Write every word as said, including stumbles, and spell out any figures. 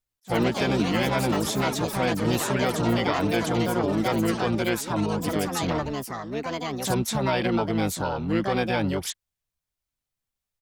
젊을 때는 유행하는 옷이나 자사에 눈이 쏠려 정리가 안 될 정도로 온갖 물건들을 사 모으기도 했지만 점차 나이를 먹으면서 물건에 대한 욕심